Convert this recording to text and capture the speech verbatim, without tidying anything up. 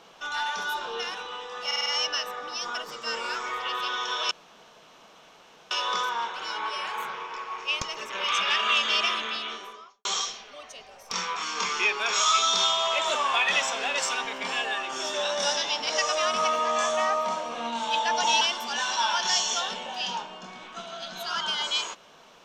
celular y además mientras se carga ofrecen juegos, trivias en las que se pueden llevar remeras y pinos muy chetos. Bien, Pablo, estos paneles solares son los que generan la electricidad. Totalmente, esta camioneta que está acá atrás está con el solar fotovoltaico que el sol le da energía.